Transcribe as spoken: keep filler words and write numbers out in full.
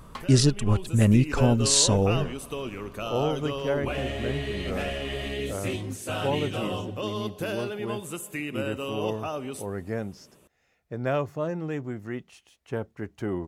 Is it what many call the soul? All the characters mentioned are uh, qualities that we need to work with, either for or against. And now finally we've reached chapter two.